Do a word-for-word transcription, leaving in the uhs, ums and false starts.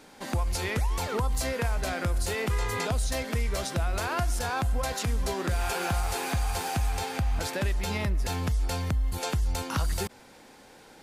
Chłopcy, chłopcy radarowcy dosegli go z dala, zapłacił górala na cztery pieniędzy.